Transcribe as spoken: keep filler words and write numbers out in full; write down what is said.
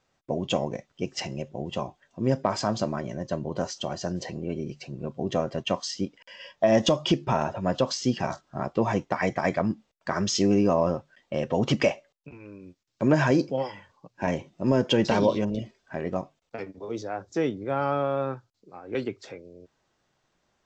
補助嘅疫情嘅補助。咁一百三十萬人咧就冇得再申請呢個疫情嘅補助，就 job seeker 誒 job keeper 同埋 job seeker 啊，都係大大咁減少呢個誒補貼嘅。嗯，咁咧喺哇係咁啊，最大鑊樣嘢係你講。係唔好意思啊，即係而家嗱，而家疫情